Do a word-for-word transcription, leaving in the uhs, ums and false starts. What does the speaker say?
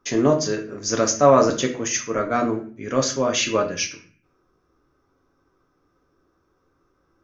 W czasie nocy wzrastała zaciekłość huraganu i rosła siła deszczu.